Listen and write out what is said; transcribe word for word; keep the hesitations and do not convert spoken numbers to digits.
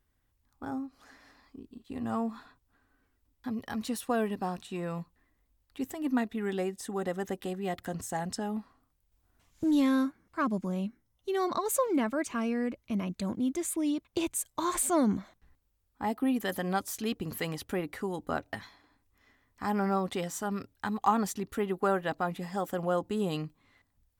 Well, you know, I'm I'm just worried about you. Do you think it might be related to whatever they gave you at Consanto? Yeah, probably. You know, I'm also never tired, and I don't need to sleep. It's awesome! I agree that the not sleeping thing is pretty cool, but uh, I don't know, Jess. I'm, I'm honestly pretty worried about your health and well-being.